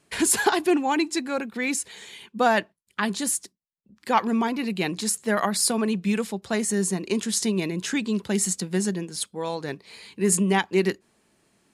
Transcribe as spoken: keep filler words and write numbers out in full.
because I've been wanting to go to Greece, but I just got reminded again, just there are so many beautiful places and interesting and intriguing places to visit in this world. And it is not, it,